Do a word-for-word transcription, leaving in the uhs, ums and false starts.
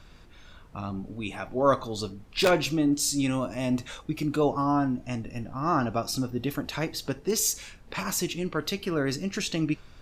Um, we have oracles of judgments, you know, and we can go on and, and on about some of the different types. But this passage in particular is interesting because